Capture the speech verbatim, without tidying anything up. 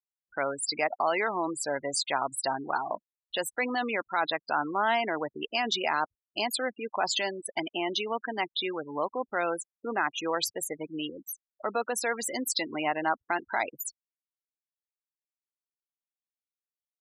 Pros to get all your home service jobs done well. Just bring them your project online or with the Angie app, answer a few questions, and Angie will connect you with local pros who match your specific needs, or book a service instantly at an upfront price.